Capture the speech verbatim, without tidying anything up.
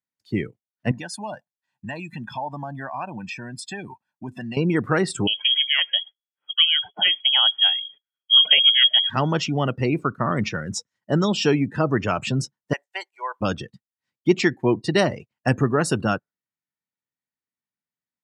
Q. And guess what? Now you can call them on your auto insurance too with the Name Your Price tool. How much you want to pay for car insurance, and they'll show you coverage options that fit your budget. Get your quote today at Progressive dot com.